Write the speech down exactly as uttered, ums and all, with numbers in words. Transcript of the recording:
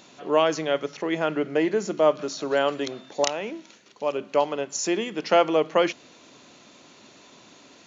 rising over three hundred metres above the surrounding plain. Quite a dominant city. The traveller approached